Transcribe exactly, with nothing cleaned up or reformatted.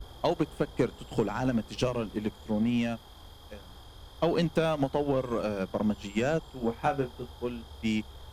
أو بتفكر تدخل عالم التجارة الإلكترونية، أو أنت مطور برمجيات وحابب تدخل في